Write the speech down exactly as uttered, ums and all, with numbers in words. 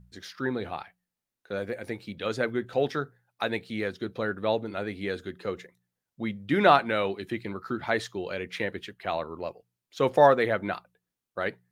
is extremely high because I, th- I think he does have good culture. I think he has good player development. And I think he has good coaching. We do not know if he can recruit high school at a championship caliber level. So far, they have not, right?